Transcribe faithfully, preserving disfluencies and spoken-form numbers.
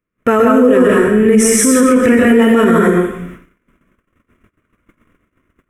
Paura, nessuno ti prende la mano.